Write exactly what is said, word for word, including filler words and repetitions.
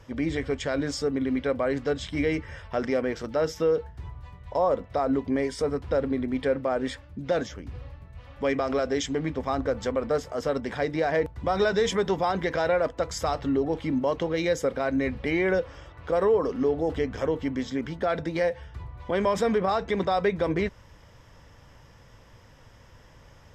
के बीच एक सौ छियालीस मिलीमीटर बारिश दर्ज की गई। हल्दिया में एक सौ दस और ताल्लुक में सतहत्तर मिलीमीटर बारिश दर्ज हुई। वहीं बांग्लादेश में भी तूफान का जबरदस्त असर दिखाई दिया है। बांग्लादेश में तूफान के कारण अब तक सात लोगों की मौत हो गई है। सरकार ने डेढ़ करोड़ लोगों के घरों की बिजली भी काट दी है। वहीं मौसम विभाग के मुताबिक गंभीर